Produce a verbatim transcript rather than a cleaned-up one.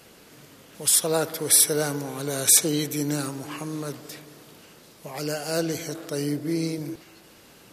والصلاة والسلام على سيدنا محمد وعلى آله الطيبين